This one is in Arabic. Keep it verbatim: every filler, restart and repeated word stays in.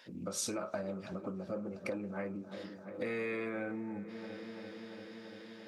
بس لا يعني احنا كنا فاهم بنتكلم عادي. آم،